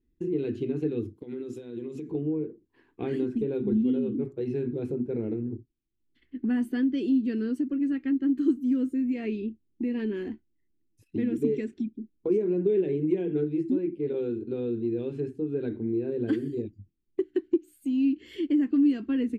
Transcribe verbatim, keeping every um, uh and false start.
y en la China se los comen, o sea, yo no sé cómo, ay, no, es que la cultura de Sí, otros países es bastante rara, ¿no? bastante. Y yo no sé por qué sacan tantos dioses de ahí, de la nada. Sí, Pero sí que de, asquito. oye, hablando de la India, ¿no has visto de que los, los videos estos de la comida de la India? Sí, esa comida parece